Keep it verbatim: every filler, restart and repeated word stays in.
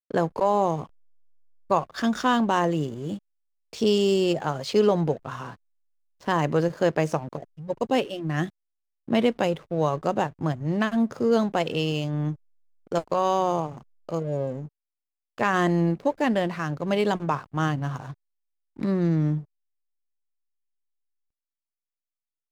แล้วก็เกาะข้างๆบาหลีที่เอ่อชื่อลมบกอะค่ะใช่โบจะเคยไปสองเกาะโบก็ไปเองนะไม่ได้ไปทัวร์ก็แบบเหมือนนั่งเครื่องไปเองแล้วก็เออการพวกการเดินทางก็ไม่ได้ลำบากมากนะคะอืม